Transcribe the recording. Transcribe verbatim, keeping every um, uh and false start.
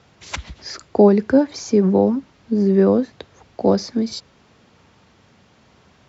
сколько всего звезд в космосе